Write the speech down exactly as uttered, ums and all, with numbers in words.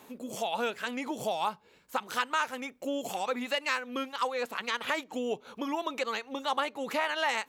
กูขอเถอะครั้งนี้กูขอสำคัญมากครั้งนี้กูขอไปพรีเซนต์งานมึงเอาเอกสารงานให้กูมึงรู้ว่ามึงเก็บตรงไหนมึงเอามาให้กูแค่นั้นแหละ